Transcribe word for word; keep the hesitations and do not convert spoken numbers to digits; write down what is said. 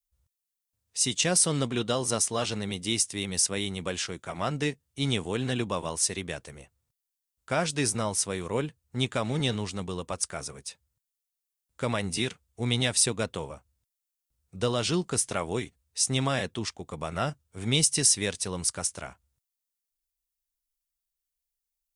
Сейчас он наблюдал за слаженными действиями своей небольшой команды и невольно любовался ребятами. Каждый знал свою роль, никому не нужно было подсказывать. «Командир, у меня все готово», — доложил Костровой, снимая тушку кабана вместе с вертелом с костра.